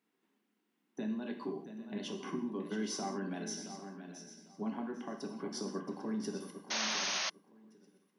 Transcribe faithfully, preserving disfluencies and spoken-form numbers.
Then let it cool, and it shall prove a very sovereign medicine. one hundred parts of quicksilver according to the